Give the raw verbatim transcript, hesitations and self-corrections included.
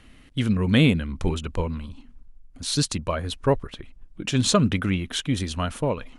Even Romain imposed upon me, assisted by his property, which in some degree excuses my folly.